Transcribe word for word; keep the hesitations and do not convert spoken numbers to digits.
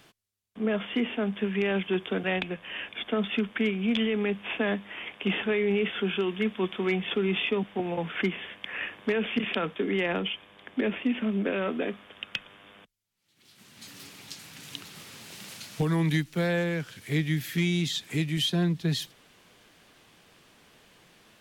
Merci, Sainte Vierge, de ton aide. Je t'en supplie, guide les médecins qui se réunissent aujourd'hui pour trouver une solution pour mon fils. Merci, Sainte Vierge. Merci, Sainte Bernadette. Au nom du Père et du Fils et du Saint-Esprit.